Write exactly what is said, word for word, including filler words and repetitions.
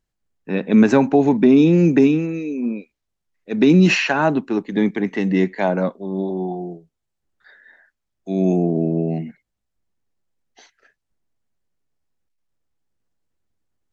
É, é- mas é um povo bem, bem, é bem nichado pelo que deu para entender, cara. O, o,